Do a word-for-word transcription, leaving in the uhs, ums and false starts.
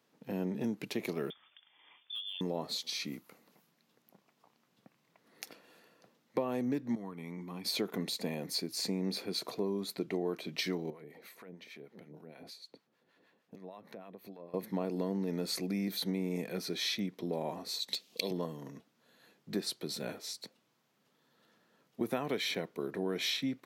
and in particular, lost sheep. By mid-morning, my circumstance, it seems, has closed the door to joy, friendship, and rest, and locked out of love, my loneliness leaves me as a sheep lost, alone, dispossessed. Without a shepherd or a sheep